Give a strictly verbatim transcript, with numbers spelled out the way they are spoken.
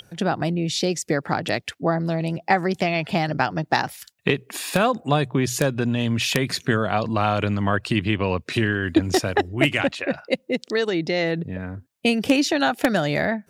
about my new Shakespeare project, where I'm learning everything I can about Macbeth. It felt like we said the name Shakespeare out loud and the marquee people appeared and said, we gotcha. It really did. Yeah. In case you're not familiar,